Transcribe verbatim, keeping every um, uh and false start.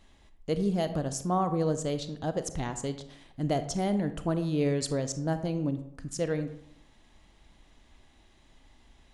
that he had but a small realization of its passage, and that ten or twenty years were as nothing when considering